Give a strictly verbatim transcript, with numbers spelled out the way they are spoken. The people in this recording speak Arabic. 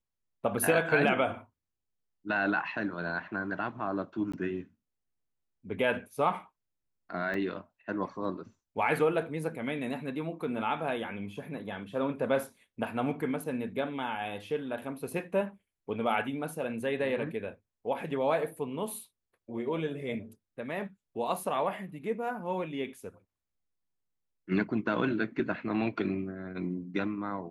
طب بس ايه آه، رايك في تعال. اللعبه؟ لا لا، حلوة. لا، احنا هنلعبها على طول دي. بجد صح. ايوه، حلوة خالص. وعايز اقول لك ميزه كمان ان احنا دي ممكن نلعبها، يعني مش احنا، يعني مش انا وانت بس، ده احنا ممكن مثلا نتجمع شله خمسه سته، ونبقى قاعدين مثلا زي دايره مم. كده، واحد يبقى واقف في النص ويقول الهند، تمام، واسرع واحد يجيبها هو اللي يكسب. انا كنت اقول لك كده، احنا ممكن آه، نتجمع